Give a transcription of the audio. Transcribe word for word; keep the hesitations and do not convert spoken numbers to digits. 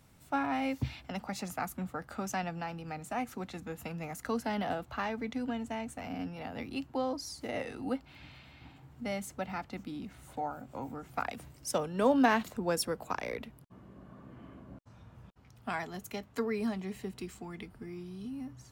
five, and the question is asking for cosine of ninety minus x, which is the same thing as cosine of pi over two minus x, and you know they're equal, so this would have to be four over five. So no math was required. All right, let's get three hundred fifty-four degrees.